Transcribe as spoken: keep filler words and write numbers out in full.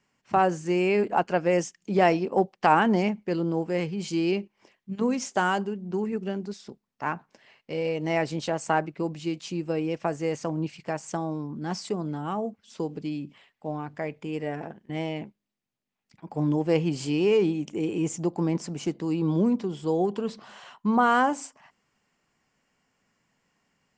fazer através e aí optar, né, pelo novo R G no estado do Rio Grande do Sul, tá. Eh, né, a gente já sabe que o objetivo aí é fazer essa unificação nacional sobre com a carteira, né, com o novo R G e e esse documento substitui muitos outros, mas